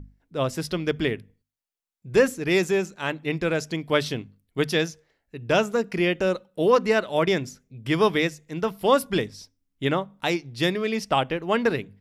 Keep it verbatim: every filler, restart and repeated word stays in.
the system they played. This raises an interesting question, which is, does the creator owe their audience giveaways in the first place? You know, I genuinely started wondering.